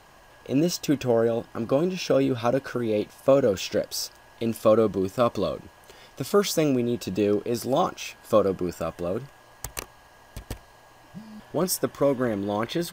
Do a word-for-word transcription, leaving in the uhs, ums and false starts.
In this tutorial, I'm going to show you how to create photo strips in PhotoBooth Upload. The first thing we need to do is launch PhotoBooth Upload. Once the program launches,